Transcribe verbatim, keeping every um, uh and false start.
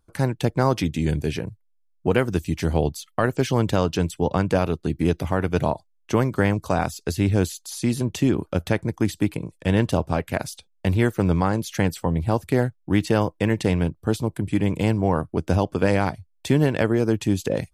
What kind of technology do you envision? Whatever the future holds, artificial intelligence will undoubtedly be at the heart of it all. Join Graham Class as he hosts Season two of Technically Speaking, an Intel podcast, and hear from the minds transforming healthcare, retail, entertainment, personal computing, and more with the help of A I. Tune in every other Tuesday